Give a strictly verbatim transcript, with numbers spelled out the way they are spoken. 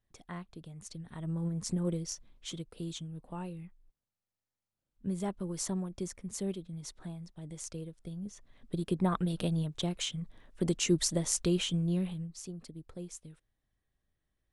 to act against him at a moment's notice, should occasion require. Mazeppa was somewhat disconcerted in his plans by this state of things, but he could not make any objection, for the troops thus stationed near him seemed to be placed there